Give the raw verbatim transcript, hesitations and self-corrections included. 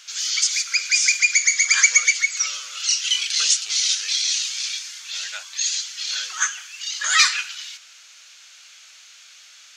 Agora aqui tá muito mais quente daí. É verdade. E aí, dá assim.